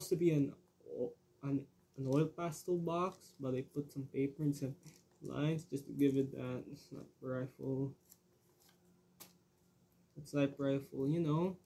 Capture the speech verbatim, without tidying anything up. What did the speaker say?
to be an an an oil pastel box, but I put some paper and some lines just to give it that sniper rifle. That sniper rifle, you know.